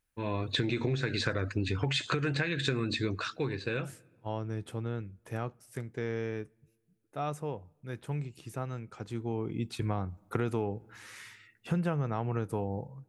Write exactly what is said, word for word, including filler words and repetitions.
어, 전기공사기사라든지 혹시 그런 자격증은 지금 갖고 계세요? 아, 네, 저는 대학생 때 따서, 네, 전기 기사는 가지고 있지만, 그래도 현장은 아무래도